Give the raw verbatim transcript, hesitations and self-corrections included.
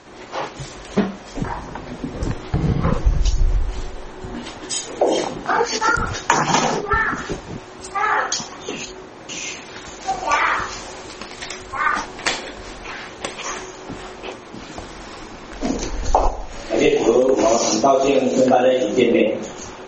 大家好，我很高兴跟大家一起见面。